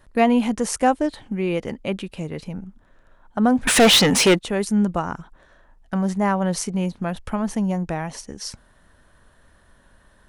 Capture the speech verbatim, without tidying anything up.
Granny had discovered, reared and educated him. Among professions he had chosen the bar, and was now one of Sydney's most promising young barristers.